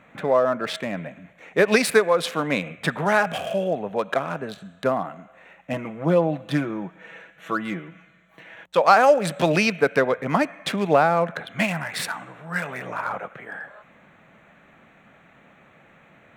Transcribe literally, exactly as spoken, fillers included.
to our understanding. At least it was for me, to grab hold of what God has done and will do for you. So I always believed that there was, am I too loud? Because man, I sound really loud up here.